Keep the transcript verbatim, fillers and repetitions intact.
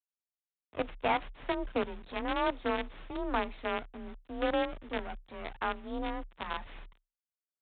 Its guests included General George C. Marshall and the theater director Alvina Fast.